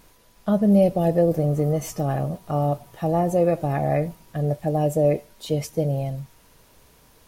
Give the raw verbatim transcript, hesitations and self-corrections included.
Other nearby buildings in this style are Palazzo Barbaro and the Palazzo Giustinian.